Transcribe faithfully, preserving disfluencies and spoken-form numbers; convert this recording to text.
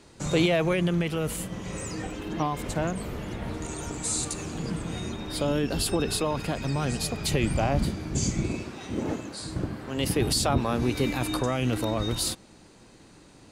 But yeah, we're in the middle of half term, so that's what it's like at the moment. It's not too bad. And if it was summer, we didn't have coronavirus.